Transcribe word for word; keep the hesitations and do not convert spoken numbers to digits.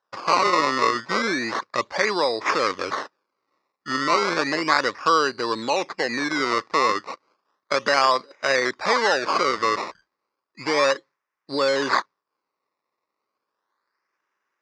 Homeowners use a payroll service. You may or may not have heard there were multiple media reports about a payroll service that was